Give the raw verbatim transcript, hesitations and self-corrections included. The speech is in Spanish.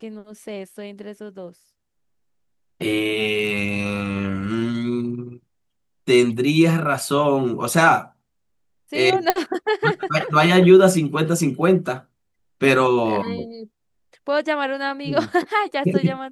que no sé, estoy entre esos dos. Eh, mm, tendrías razón. O sea, ¿Sí o eh, no? no hay no hay ayuda cincuenta cincuenta, pero Ay, ¿puedo llamar a un amigo? Ya estoy llamando.